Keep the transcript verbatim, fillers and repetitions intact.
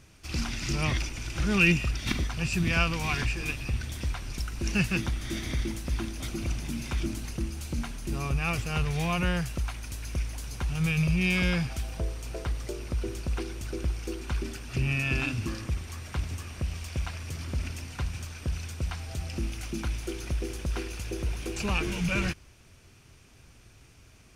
Well, really, I should be out of the water, shouldn't it? So now it's out of the water. I'm in here. And it's a lot, a little better.